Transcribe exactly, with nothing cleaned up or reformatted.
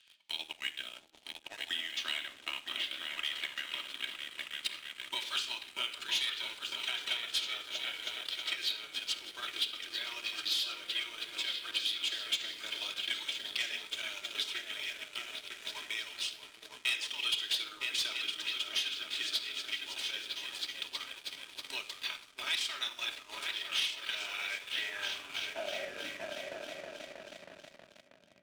all the way done. What are you trying to accomplish, and what do you think we have left to do? What do you think that's going to be? Well, first of all, I appreciate that. First of all, it's a physical purpose, but the reality is uh, you and Jeff Bridges and Sharon Strength had a lot to do with getting uh, those three million uh, more meals. And school districts that are receptive to those wishes of kids need to be well fed and want to keep the learning. Look, when I started on Life in Orphanage, uh, and